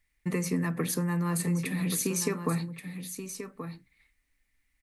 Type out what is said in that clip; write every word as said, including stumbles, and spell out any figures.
Si una persona no hace mucho ejercicio, pues